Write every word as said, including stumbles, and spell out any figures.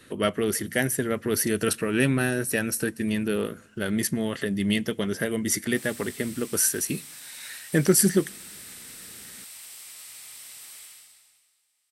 va a producir cáncer, va a producir otros problemas, ya no estoy teniendo el mismo rendimiento cuando salgo en bicicleta, por ejemplo, cosas así. Entonces lo